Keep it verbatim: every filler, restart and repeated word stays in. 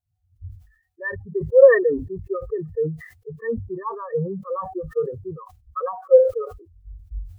La arquitectura del edificio Kelsey está inspirada en un palacio florentino, Palazzo de Ortiz.